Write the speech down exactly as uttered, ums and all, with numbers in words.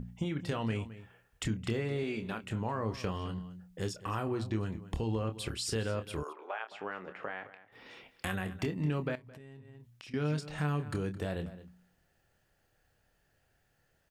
He would tell me, today, not tomorrow, Sean, as I was doing pull-ups or sit-ups or laps around the track. And I didn't know back then just how good that